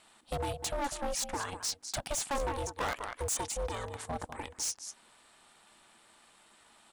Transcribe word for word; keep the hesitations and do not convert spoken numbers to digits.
He made two or three strides, took his friend on his back, and set him down before the prince.